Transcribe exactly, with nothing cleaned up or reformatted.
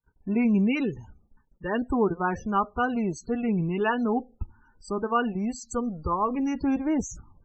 Lyngnild. Den torværsnatta lyste Lyngnild en opp, så det var lyst som dagen i turvis.